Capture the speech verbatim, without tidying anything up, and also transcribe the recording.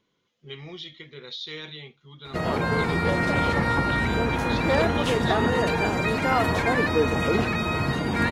Le musiche della serie includono alcune delle